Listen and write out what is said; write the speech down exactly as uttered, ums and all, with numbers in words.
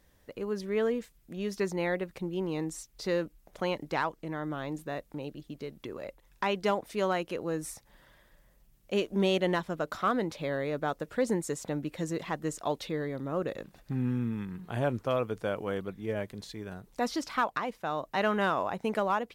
It was really used as narrative convenience to plant doubt in our minds that maybe he did do it. I don't feel like it was, it made enough of a commentary about the prison system because it had this ulterior motive. Hmm. I hadn't thought of it that way, but yeah, I can see that. That's just how I felt. I don't know. I think a lot of